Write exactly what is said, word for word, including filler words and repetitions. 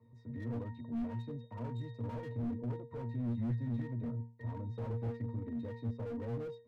Severe allergic reactions, allergies to lidocaine, or the proteins used in Juvederm. Common side effects include injection site redness,